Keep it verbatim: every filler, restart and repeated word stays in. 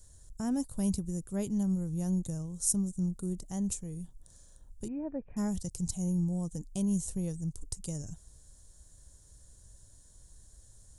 I am acquainted with a great number of young girls, some of them good and true, but you have a character containing more than any three of them put together.